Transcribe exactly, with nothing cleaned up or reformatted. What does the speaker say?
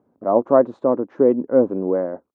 but I'll try to start a trade in earthenware.